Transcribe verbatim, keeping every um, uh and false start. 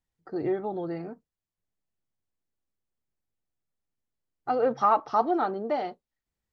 그 일본 오뎅은? 아, 그 밥, 밥은 아닌데,